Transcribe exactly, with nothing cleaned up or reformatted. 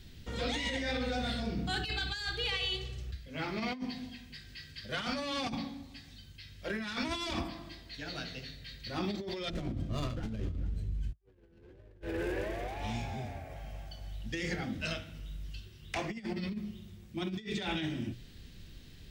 जल्दी तैयार हो जाना तुम। ओके पापा, अभी आई। रामो, रामो, अरे रामो, क्या बात है? रामू को बुलाता हूँ। हाँ, देख रामू, अभी हम मंदिर जा रहे हैं।